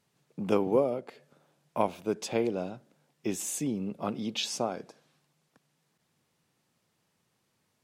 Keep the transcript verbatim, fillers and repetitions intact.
The work of the tailor is seen on each side.